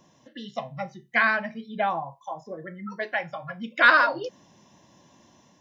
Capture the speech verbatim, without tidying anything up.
ปีสองพันสิบเก้านะคืออีดอกขอสวยวันนี้มึงไปแต่งสองพันยี่สิบเก้า